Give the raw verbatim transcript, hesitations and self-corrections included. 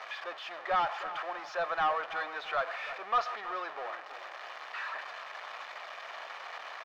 that you got for twenty-seven hours during this drive. It must be really boring.